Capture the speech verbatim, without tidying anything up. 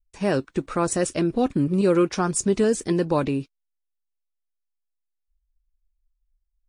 help to process important neurotransmitters in the body.